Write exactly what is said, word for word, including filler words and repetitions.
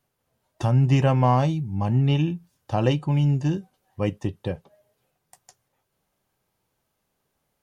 தந்திரமாய் மண்ணில் தலைகுனிந்து வைத்திட்ட